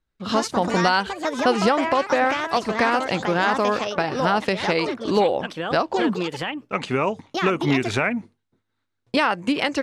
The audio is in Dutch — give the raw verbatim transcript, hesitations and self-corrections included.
De gast van vandaag, dat is Jan Padberg, advocaat en curator bij H V G Law. Dankjewel. Welkom. Leuk om hier te zijn. Dankjewel. Leuk om hier te zijn. Ja, die